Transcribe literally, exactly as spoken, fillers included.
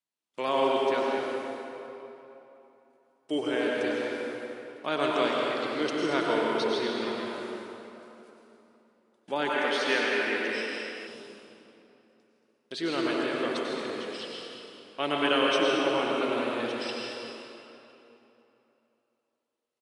laudut ja puheet ja aivan kaikki, myös pyhäkoulumisen siunaa. Vaikuta siellä, Jeesus. Ja siunaa meitä jokaista, Jeesus. Anna meidän olla sinun avoinna tänään, Jeesus.